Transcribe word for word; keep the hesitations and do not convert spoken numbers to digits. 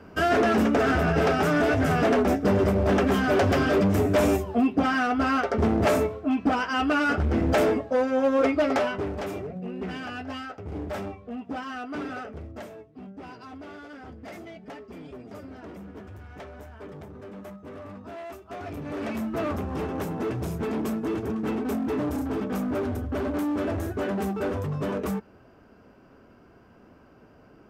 Mpama, mpama, oringola, nana, mpama, mpama, benekati ngola.